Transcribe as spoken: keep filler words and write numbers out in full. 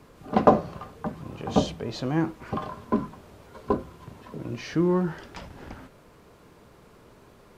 And just space them out to ensure.